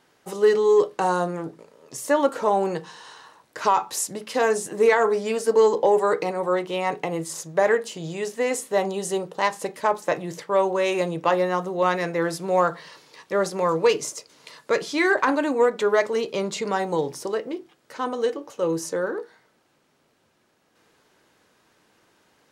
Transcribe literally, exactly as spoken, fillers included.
Little um, silicone cups because they are reusable over and over again, and it's better to use this than using plastic cups that you throw away and you buy another one and there's more there's more waste. But here I'm going to work directly into my mold. So let me come a little closer.